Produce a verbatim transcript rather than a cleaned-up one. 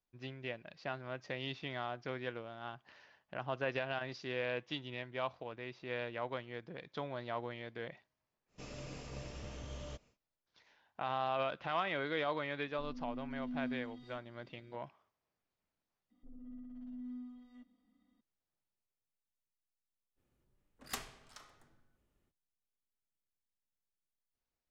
经典的，像什么陈奕迅啊、周杰伦啊，然后再加上一些近几年比较火的一些摇滚乐队，中文摇滚乐队。啊、台湾有一个摇滚乐队叫做草东没有派对，我不知道你有没有听过。